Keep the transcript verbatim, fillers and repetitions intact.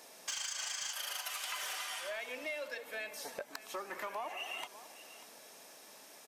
Yeah, you nailed it, Vince. Starting to come up?